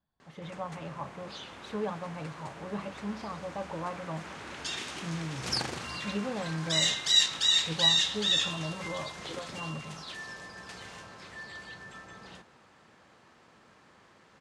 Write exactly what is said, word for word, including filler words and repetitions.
学习状态也好，就是修养状态也好，我觉得还挺享受在国外这种嗯一个人的时光，日子可能没那么多娱乐项目这样。